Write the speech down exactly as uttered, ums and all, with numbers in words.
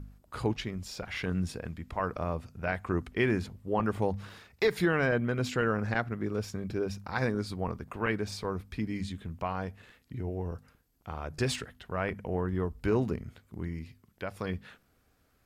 coaching sessions and be part of that group. It is wonderful. If you're an administrator and happen to be listening to this, I think this is one of the greatest sort of P Ds you can buy your uh, district, right, or your building. We definitely